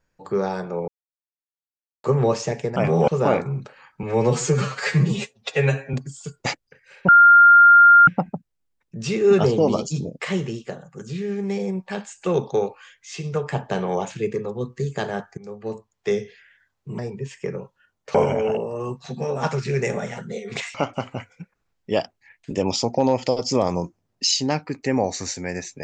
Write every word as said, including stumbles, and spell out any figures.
僕はあの、ごめん申し訳ない。もう登山、ものすごく苦手なんです。じゅうねんにいっかいでいいかなと。じゅうねん経つと、こう、しんどかったのを忘れて登っていいかなって登ってないんですけど、と、ここあとじゅうねんはやんねえ、みたいな。いや、でもそこの二つは、あの、しなくてもおすすめですね。